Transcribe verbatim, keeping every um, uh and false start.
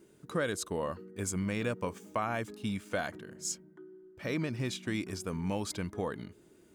Credit score is made up of five key factors. Payment history is the most important.